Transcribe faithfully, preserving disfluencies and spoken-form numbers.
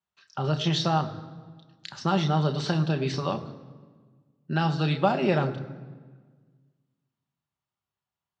a začneš sa snažiť naozaj dosiahnuť ten výsledok, navzdory bariéram,